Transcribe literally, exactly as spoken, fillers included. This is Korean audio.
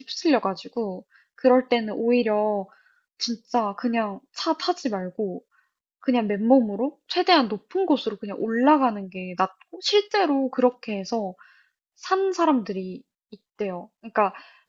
휩쓸려가지고 그럴 때는 오히려 진짜 그냥 차 타지 말고 그냥 맨몸으로 최대한 높은 곳으로 그냥 올라가는 게 낫고 실제로 그렇게 해서 산 사람들이 있대요. 그러니까